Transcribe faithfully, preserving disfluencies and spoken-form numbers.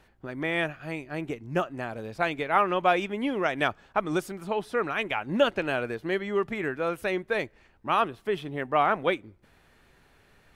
I'm like, man, I ain't, I ain't getting nothing out of this. I ain't get. I don't know about even you right now. I've been listening to this whole sermon. I ain't got nothing out of this. Maybe you or Peter does the same thing. Bro, I'm just fishing here, bro. I'm waiting.